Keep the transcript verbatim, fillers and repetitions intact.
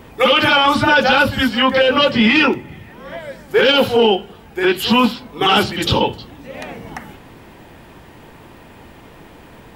Not Hausa justice you cannot heal. Therefore, the truth must be told.